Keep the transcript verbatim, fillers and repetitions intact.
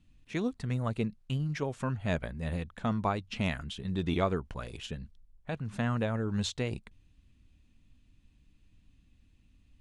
She looked to me like an angel from heaven that had come by chance into the other place and hadn't found out her mistake.